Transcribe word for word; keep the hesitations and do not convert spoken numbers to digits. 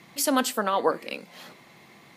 so much for not working.